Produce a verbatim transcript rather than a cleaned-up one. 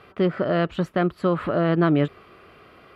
tych przestępców namierzyć.